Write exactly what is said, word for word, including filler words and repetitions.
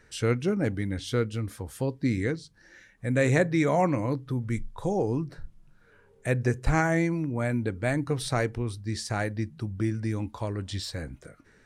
surgeon. I've been a surgeon for forty years. And I had the honor to be called at the time when the Bank of Cyprus decided to build the oncology center.